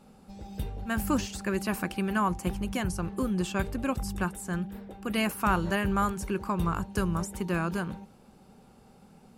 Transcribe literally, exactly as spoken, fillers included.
Men först ska vi träffa kriminalteknikern som undersökte brottsplatsen på det fall där en man skulle komma att dömas till döden.